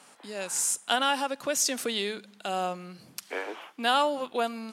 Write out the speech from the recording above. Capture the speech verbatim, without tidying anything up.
Yes, and I have a question for you. Um, yes. Now, when